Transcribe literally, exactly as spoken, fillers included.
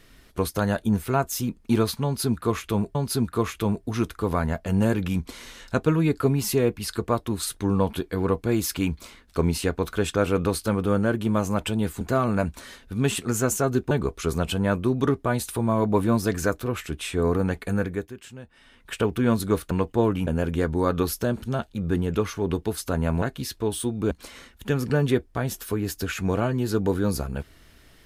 sprostania inflacji i rosnącym kosztom, rosnącym kosztom użytkowania energii, apeluje Komisja Episkopatu Wspólnoty Europejskiej. Komisja podkreśla, że dostęp do energii ma znaczenie fundamentalne. W myśl zasady pełnego przeznaczenia dóbr państwo ma obowiązek zatroszczyć się o rynek energetyczny, kształtując go w monopolii. Energia była dostępna i by nie doszło do powstania w taki sposób, by w tym względzie państwo jest też moralnie zobowiązane.